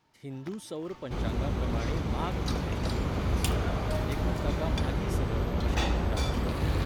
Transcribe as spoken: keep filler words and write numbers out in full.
हिंदू सौर पंचांगाप्रमाणें माघ म्हयन्याची चवथ आसता, देखून ताका 'माघी सवथ' अशेंय म्हणटात.